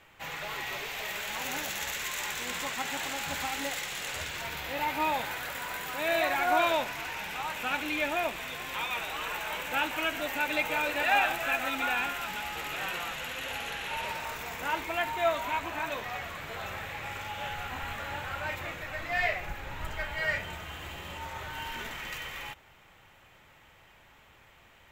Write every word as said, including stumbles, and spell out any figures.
साग लिए हो, साल पलट दो, साग लेके आओ इधर, साग नहीं मिला है, साल पलट के हो, साग उठा लो।